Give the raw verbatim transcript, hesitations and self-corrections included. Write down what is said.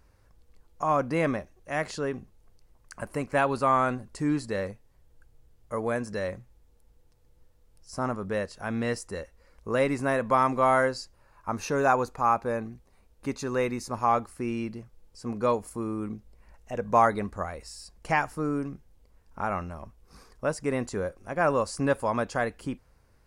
Oh, damn it. Actually, I think that was on Tuesday or Wednesday. Son of a bitch. I missed it. Ladies' night at Baumgar's. I'm sure that was popping. Get your ladies some hog feed, some goat food at a bargain price. Cat food, I don't know. Let's get into it. I got a little sniffle. I'm going to try to keep